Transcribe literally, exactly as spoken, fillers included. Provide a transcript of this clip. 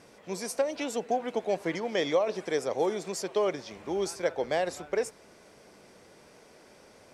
Nos estandes, o público conferiu o melhor de Três Arroios nos setores de indústria, comércio, prestação